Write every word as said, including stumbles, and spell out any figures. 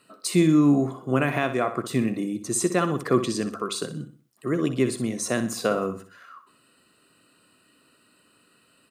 to when I have the opportunity to sit down with coaches in person. It really gives me a sense of